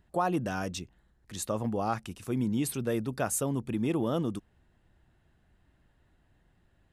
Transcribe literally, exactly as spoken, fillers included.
qualidade. Cristóvão Buarque, que foi ministro da Educação no primeiro ano do